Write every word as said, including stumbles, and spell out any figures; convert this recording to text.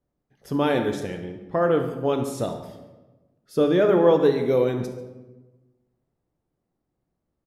to my understanding, part of oneself. So the other world that you go into,